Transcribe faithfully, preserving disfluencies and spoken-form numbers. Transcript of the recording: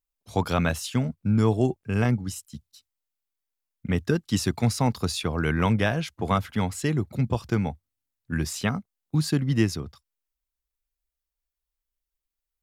Programmation neuro-linguistique. Méthode qui se concentre sur le langage pour influencer le comportement, le sien ou celui des autres.